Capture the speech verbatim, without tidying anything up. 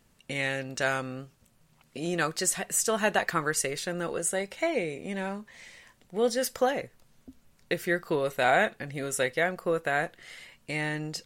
And, um, you know, just ha- still had that conversation that was like, hey, you know, we'll just play if you're cool with that. And he was like, yeah, I'm cool with that. And